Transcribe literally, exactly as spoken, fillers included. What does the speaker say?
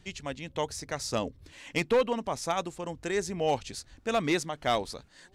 vítima de intoxicação. Em todo o ano passado foram treze mortes, pela mesma causa.